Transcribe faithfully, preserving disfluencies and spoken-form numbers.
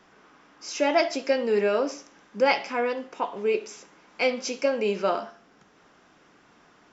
Shredded Chicken Noodles Blackcurrant Pork Ribs and Chicken Liver